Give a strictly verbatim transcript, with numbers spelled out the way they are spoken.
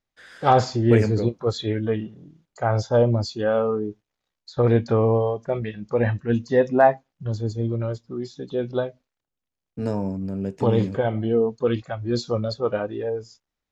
Ah, sí, Por eso es ejemplo, imposible y cansa demasiado y sobre todo también, por ejemplo, el jet lag. No sé si alguna vez tuviste jet lag no, no lo he por el tenido. cambio, por el cambio de zonas horarias.